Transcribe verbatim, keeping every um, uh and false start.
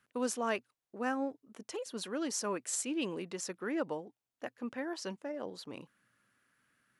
It was like, well, the taste was really so exceedingly disagreeable that comparison fails me.